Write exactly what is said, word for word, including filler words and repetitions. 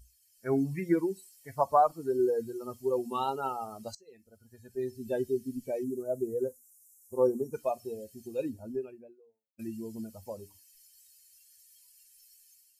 è un virus che fa parte del, della natura umana da sempre, perché se pensi già ai tempi di Caino e Abele, probabilmente parte tutto da lì, almeno a livello religioso metaforico.